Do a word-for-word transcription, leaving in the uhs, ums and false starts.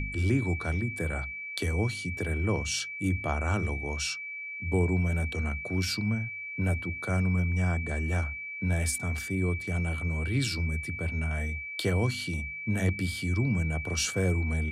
λίγο καλύτερα και όχι τρελός ή παράλογος, μπορούμε να τον ακούσουμε, να του κάνουμε μια αγκαλιά, να αισθανθεί ότι αναγνωρίζουμε τι περνάει και όχι να επιχειρούμε να προσφέρουμε